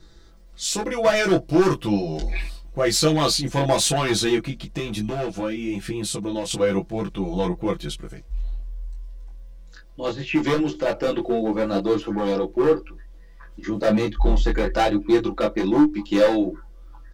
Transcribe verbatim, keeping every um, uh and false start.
Sobre o aeroporto, quais são as informações aí, o que, que tem de novo aí, enfim, sobre o nosso aeroporto, Lauro Cortes, prefeito? Nós estivemos tratando com o governador sobre o aeroporto, juntamente com o secretário Pedro Capelupi, que é o